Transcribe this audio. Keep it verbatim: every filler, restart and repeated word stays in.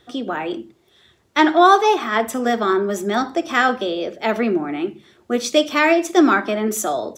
milky white, and all they had to live on was milk the cow gave every morning, which they carried to the market and sold.